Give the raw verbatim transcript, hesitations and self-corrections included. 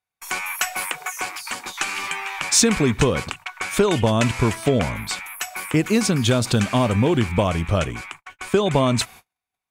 Simply put, Filbond performs. It isn't just an automotive body putty. Filbond's